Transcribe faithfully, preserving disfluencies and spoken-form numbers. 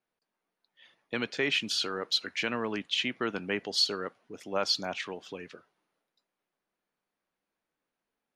Imitation syrups are generally cheaper than maple syrup with less natural flavor.